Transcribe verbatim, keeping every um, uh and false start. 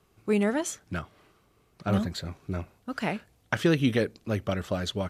Were you nervous? No. I don't no? think so. No. Okay. I feel like you get like butterflies walking